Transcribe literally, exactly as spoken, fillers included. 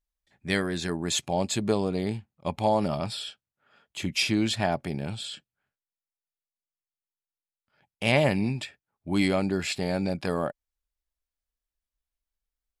there is a responsibility upon us to choose happiness, and we understand that there are